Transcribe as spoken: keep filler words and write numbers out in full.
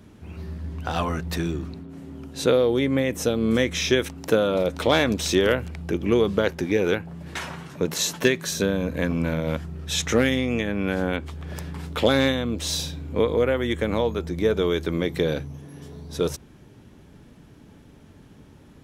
Hour two. So we made some makeshift uh, clamps here to glue it back together with sticks and, and uh, string and uh, clamps, whatever you can hold it together with to make a so it's